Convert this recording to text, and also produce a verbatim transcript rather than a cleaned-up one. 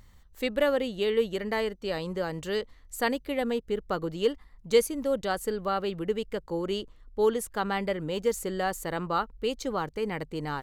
பிப்ரவரி ஏழு, இரண்டாயிரத்தி ஐந்து அன்று சனிக்கிழமை பிற்பகுதியில் ஜெசிந்தோ டா சில்வாவை விடுவிக்கக் கோரி போலீஸ் கமாண்டர் மேஜர் சில்லாஸ் சரம்பா பேச்சுவார்த்தை நடத்தினார்.